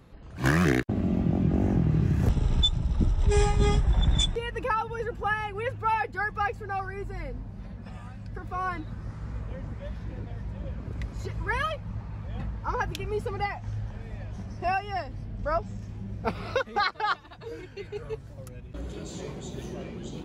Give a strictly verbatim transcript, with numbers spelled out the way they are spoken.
Dude, the Cowboys are playing. We just brought our dirt bikes for no reason. For fun. There's fish in there too. Shit, really? Yeah. I'm gonna have to give me some of that. Hell yeah, Hell yeah bro.